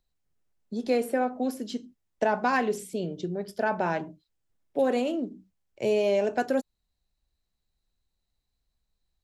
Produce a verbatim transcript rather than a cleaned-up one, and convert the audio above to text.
enriqueceu a custa de trabalho, sim, de muito trabalho. Porém, é, ela é patrocinada